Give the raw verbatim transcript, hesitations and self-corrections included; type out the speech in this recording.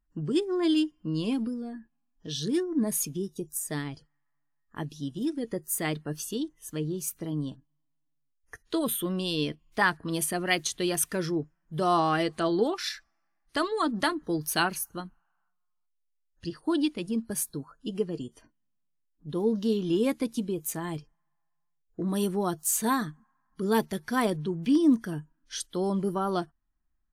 Было ли, не было, жил на свете царь. Объявил этот царь по всей своей стране. Кто сумеет так мне соврать, что я скажу: да, это ложь, тому отдам полцарства. Приходит один пастух и говорит: долгие лета тебе, царь. У моего отца была такая дубинка, что он, бывало,